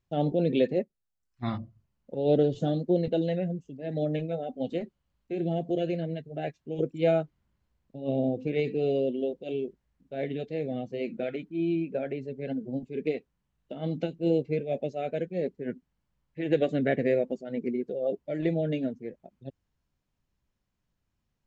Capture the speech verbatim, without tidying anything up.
शाम को निकले थे। हाँ। और शाम को निकलने में हम सुबह मॉर्निंग में वहाँ पहुंचे। फिर वहाँ पूरा दिन हमने थोड़ा एक्सप्लोर किया। अ, फिर एक लोकल गाइड जो थे वहाँ से एक गाड़ी की, गाड़ी से फिर हम घूम फिर के शाम तक फिर वापस आ करके फिर फिर से बस में बैठ गए वापस आने के लिए। तो अर्ली मॉर्निंग हम फिर घर।